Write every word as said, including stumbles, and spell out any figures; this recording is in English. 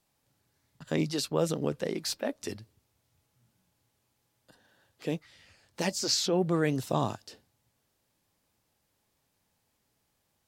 He just wasn't what they expected. Okay? That's a sobering thought.